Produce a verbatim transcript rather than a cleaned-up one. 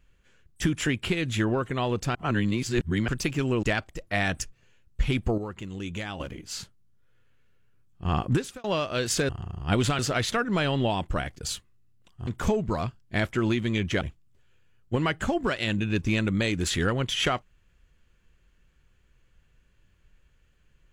Two Tree Kids, you're working all the time on your knees, particularly adept at paperwork and legalities. Uh, this fella uh, said, uh, I was on, I started my own law practice on Cobra after leaving a job. When my Cobra ended at the end of May this year, I went to shop